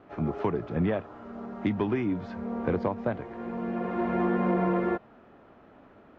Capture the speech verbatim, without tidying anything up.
from the footage, and yet he believes that it's authentic.